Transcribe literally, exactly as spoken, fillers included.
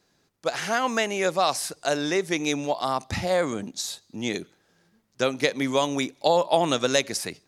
But how many of us are living in what our parents knew? Don't get me wrong, we honour the legacy.